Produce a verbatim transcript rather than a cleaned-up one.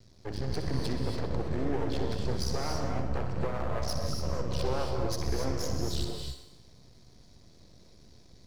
A gente acredita que a poder, a gente pensar em impactar as, os jovens, as crianças,